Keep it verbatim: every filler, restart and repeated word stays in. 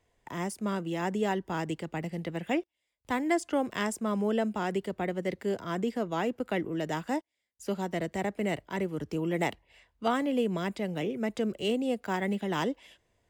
Asthma வியாதியால் பாதிக்கப்படுகின்றவர்கள் தண்டர்ஸ்ட்ரோம் asthma மூலம் பாதிக்கப்படுவதற்கு அதிக வாய்ப்புகள் உள்ளதாக சுகாதார தரப்பினர் அறிவுறுத்தியுள்ளனர். வானிலை மாற்றங்கள் மற்றும் ஏனைய காரணிகளால்